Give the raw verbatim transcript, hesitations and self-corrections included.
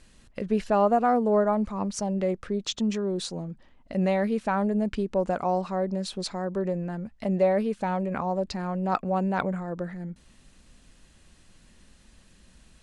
It befell that our Lord on Palm Sunday preached in Jerusalem, and there he found in the people that all hardness was harbored in them, and there he found in all the town not one that would harbor him.